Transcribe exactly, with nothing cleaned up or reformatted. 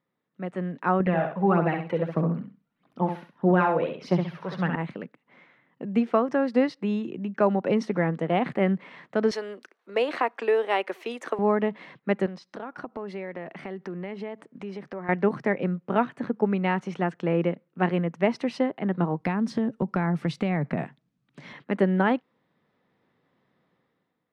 Met een oude Huawei-telefoon. Of Huawei, zeg je volgens mij eigenlijk. Die foto's dus, die, die komen op Instagram terecht. En dat is een mega kleurrijke feed geworden met een strak geposeerde Geltoun Nejed die zich door haar dochter in prachtige combinaties laat kleden, waarin het Westerse en het Marokkaanse elkaar versterken. Met een Nike